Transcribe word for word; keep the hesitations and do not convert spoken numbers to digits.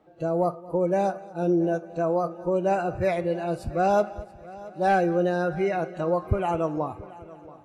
توكل أن التوكل فعل الأسباب لا ينافي التوكل على الله.